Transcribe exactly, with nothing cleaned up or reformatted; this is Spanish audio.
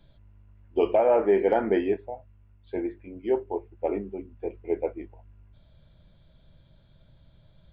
Dotada de gran belleza, se distinguió por su talento interpretativo.